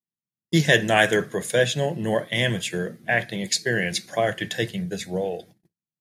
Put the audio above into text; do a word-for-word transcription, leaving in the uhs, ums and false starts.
He had neither professional nor amateur acting experience prior to taking this role.